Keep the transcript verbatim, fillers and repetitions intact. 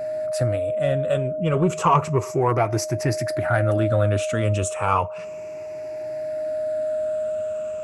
to me. And, and, you know, we've talked before about the statistics behind the legal industry and just how